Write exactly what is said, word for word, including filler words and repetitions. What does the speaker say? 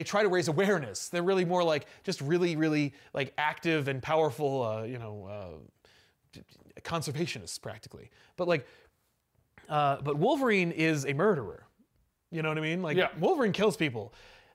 try to raise awareness. They're really more like just really, really like active and powerful, uh, you know, uh, conservationists practically. But like, uh, but Wolverine is a murderer. You know what I mean? Like yeah. Wolverine kills people.